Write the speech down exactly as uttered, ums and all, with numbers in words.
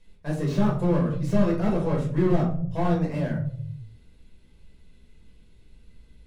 As they shot forward, he saw the other horse rear up, pawing the air.